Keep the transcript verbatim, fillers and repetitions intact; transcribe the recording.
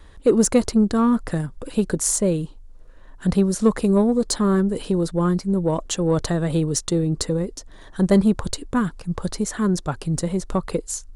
It was getting darker, but he could see, and he was looking all the time that he was winding the watch or whatever he was doing to it, and then he put it back and put his hands back into his pockets.